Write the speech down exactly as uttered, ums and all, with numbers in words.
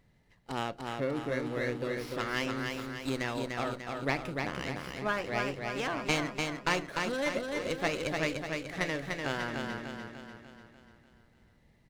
uh, program where those signs, you know, you know are, are recognized. Right, right, right. Yeah. And and I could, if I if I if I kind of um,